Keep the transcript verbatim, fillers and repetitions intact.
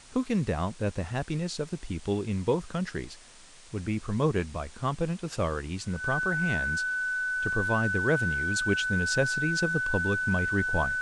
Who can doubt that the happiness of the people in both countries would be promoted by competent authorities in the proper hands to provide the revenues which the necessities of the public might require?